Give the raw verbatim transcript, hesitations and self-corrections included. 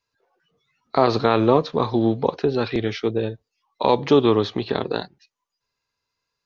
از غلات و حبوبات ذخیره شده آبجو درست میکردند.